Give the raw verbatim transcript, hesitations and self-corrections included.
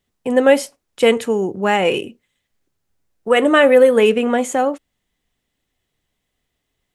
in the most gentle way, when am I really leaving myself?